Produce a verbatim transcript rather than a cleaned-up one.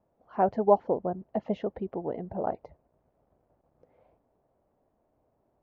how to waffle when official people were impolite.